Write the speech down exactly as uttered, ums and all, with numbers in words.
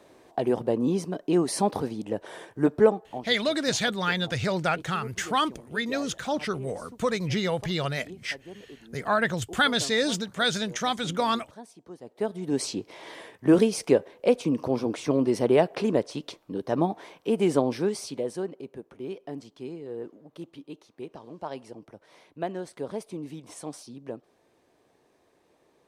à l'urbanisme et au centre-ville. Le plan... Hey, look at this headline at the hill dot com. Trump renews culture war, putting G O P on edge. The article's premise is that President Trump has gone... principaux acteurs du dossier. Le risque est une conjonction des aléas climatiques, notamment, et des enjeux si la zone est peuplée, indiquée euh, ou équipée, pardon, par exemple. Manosque reste une ville sensible.